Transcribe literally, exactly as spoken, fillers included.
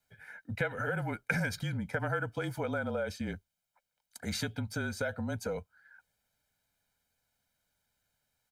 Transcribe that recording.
Kevin Huerter was, excuse me, Kevin Huerter played for Atlanta last year. They shipped him to Sacramento.